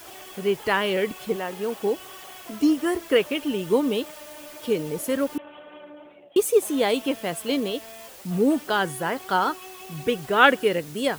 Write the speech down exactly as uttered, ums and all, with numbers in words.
Retired खिलाड़ियों को दीगर क्रिकेट लीगों में खेलने से रोकने बी सी सी आई के फैसले ने मुंह का जायका बिगाड़ के रख दिया।